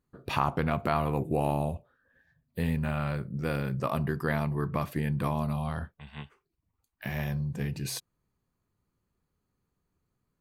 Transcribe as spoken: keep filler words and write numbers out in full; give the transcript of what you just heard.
popping up out of the wall in uh, the the underground where Buffy and Dawn are, mm-hmm. and they just